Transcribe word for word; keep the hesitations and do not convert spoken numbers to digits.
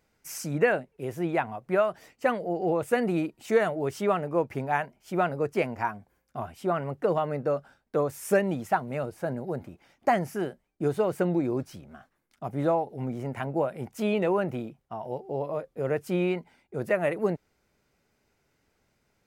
喜乐也是一样哦。比如像我我身体虽然我希望能够平安，希望能够健康哦，希望你们各方面都都生理上没有任何问题，但是有时候身不由己嘛。啊，比如说我们以前谈过，诶，基因的问题啊，我我我有的基因有这样的问题。